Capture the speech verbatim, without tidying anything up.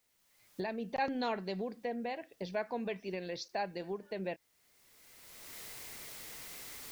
La meitat nord de Württemberg es va convertir en l'estat de Württemberg.